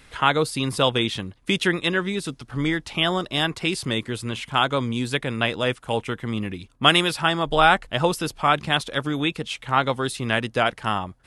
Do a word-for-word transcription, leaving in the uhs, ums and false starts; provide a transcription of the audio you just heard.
Chicago Scene Salvation, featuring interviews with the premier talent and tastemakers in the Chicago music and nightlife culture community. My name is Haima Black. I host this podcast every week at chicago versus united dot com.